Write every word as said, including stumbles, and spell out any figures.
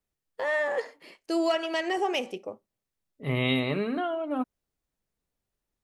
Ah, ¿tu animal no es doméstico? Eh, no, no.